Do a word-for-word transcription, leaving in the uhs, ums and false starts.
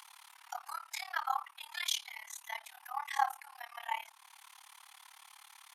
A good thing about English is that you don't have to memorize